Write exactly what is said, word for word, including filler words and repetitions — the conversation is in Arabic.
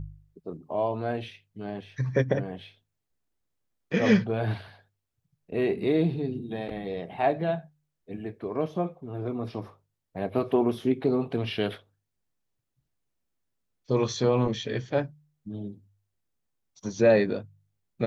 طب اه ماشي ماشي ماشي. طب ايه ايه ال- الحاجة اللي بتقرصك من غير ما تشوفها؟ يعني بتقعد تقرص فيك كده وانت مش شايفها. طول الصيانة مش شايفها. مم. ازاي ده؟